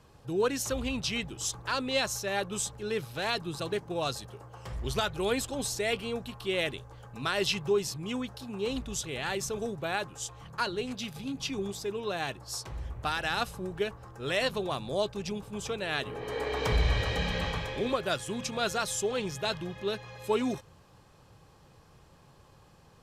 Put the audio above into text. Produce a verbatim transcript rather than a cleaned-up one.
Dores são rendidos, ameaçados e levados ao depósito. Os ladrões conseguem o que querem. Mais de dois mil e quinhentos reais são roubados, além de vinte e um celulares. Para a fuga, levam a moto de um funcionário. Uma das últimas ações da dupla foi o